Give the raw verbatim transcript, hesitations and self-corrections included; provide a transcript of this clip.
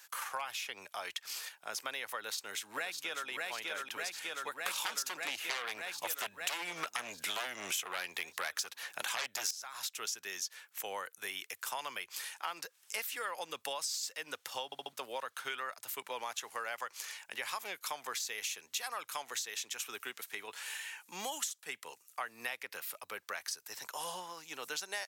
crashing out. As many of our listeners regularly point out to us, we're constantly hearing of the doom and gloom surrounding Brexit and how disastrous it is for the economy. And if you're on the bus, in the pub, the water cooler, at the football match or wherever, and you're having a conversation, general conversation just with a group of people, most people are negative about Brexit. They think, oh, you know, there's a ne-